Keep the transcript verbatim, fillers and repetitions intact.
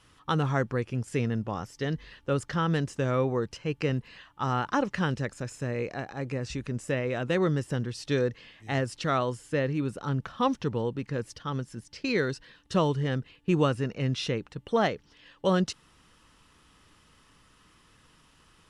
on the heartbreaking scene in Boston. Those comments, though, were taken uh, out of context, I say, I, I guess you can say. Uh, they were misunderstood, as Charles said he was uncomfortable because Thomas's tears told him he wasn't in shape to play. Well, in